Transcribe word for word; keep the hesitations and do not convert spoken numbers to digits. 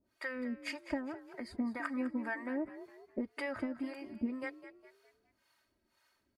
De Chica et son dernier gouverneur, le Theureville Guignat.